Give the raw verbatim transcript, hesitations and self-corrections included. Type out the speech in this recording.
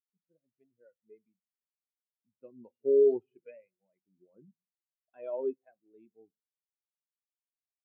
that I've been here, I've maybe done the whole shebang like once. I always have labels